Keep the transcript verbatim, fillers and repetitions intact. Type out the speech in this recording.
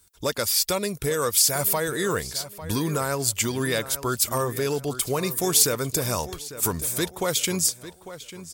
Like a stunning pair of sapphire earrings, Blue Nile's jewelry experts are available twenty-four seven to help. From fit questions